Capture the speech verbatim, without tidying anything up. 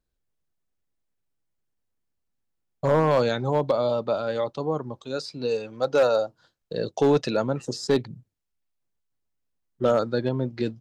اه يعني هو بقى بقى يعتبر مقياس لمدى قوة الأمان في السجن. لا ده جامد جدا.